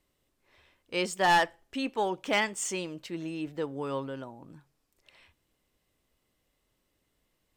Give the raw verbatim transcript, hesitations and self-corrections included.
is that people can't seem to leave the world alone.